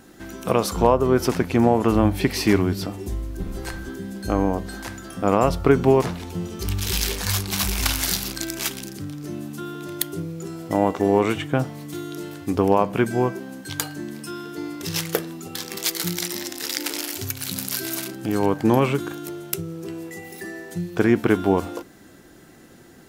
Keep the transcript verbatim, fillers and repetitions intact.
раскладывается таким образом, фиксируется. Вот. Раз прибор. Вот ложечка. Два прибор. И вот ножик. Три прибор.